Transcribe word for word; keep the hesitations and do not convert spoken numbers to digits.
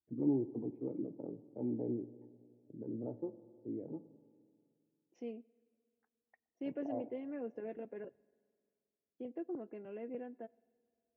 Siempre me gustó mucho verlo otra vez. El del, el del brazo de hierro. Sí, sí, pues a mí Ah, también me gustó verlo, pero siento como que no le dieron tan